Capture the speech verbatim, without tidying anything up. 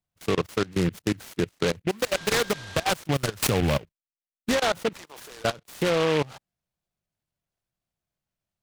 So the third game six skipped there. Well, they're the best when they're so low. Yeah, some people say that. So